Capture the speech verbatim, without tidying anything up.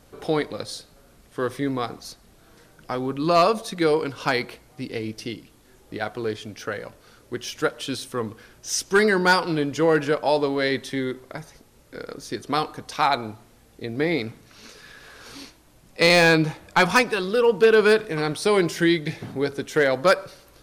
pointless for a few months. I would love to go and hike the AT, the Appalachian Trail, which stretches from Springer Mountain in Georgia all the way to, I think, uh, let's see, it's Mount Katahdin in Maine. And I've hiked a little bit of it, and I'm so intrigued with the trail. But